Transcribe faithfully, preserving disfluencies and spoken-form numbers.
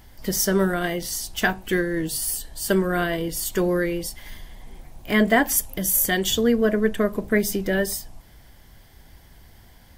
to summarize chapters, summarize stories. And that's essentially what a rhetorical précis does.